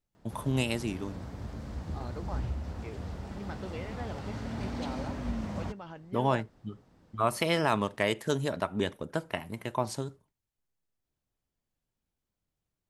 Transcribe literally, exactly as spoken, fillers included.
Không nghe gì luôn. Ờ đúng rồi, kiểu nhưng mà tôi nghĩ đó là một cái signature đó. Ủa nhưng mà hình như Đúng là rồi, nó sẽ là một cái thương hiệu đặc biệt của tất cả những cái concert.